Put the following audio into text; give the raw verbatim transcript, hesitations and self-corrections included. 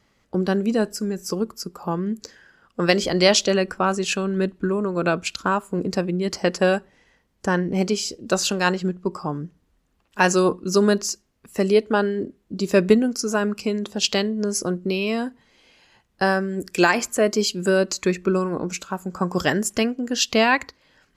um dann wieder zu mir zurückzukommen. Und wenn ich an der Stelle quasi schon mit Belohnung oder Bestrafung interveniert hätte, dann hätte ich das schon gar nicht mitbekommen. Also somit verliert man die Verbindung zu seinem Kind, Verständnis und Nähe. Ähm, gleichzeitig wird durch Belohnung und Bestrafung Konkurrenzdenken gestärkt.